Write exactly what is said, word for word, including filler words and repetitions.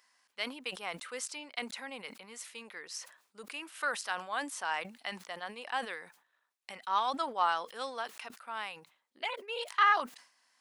Then he began twisting and turning it in his fingers, looking first on one side and then on the other. And all the while ill luck kept crying, "Let me out!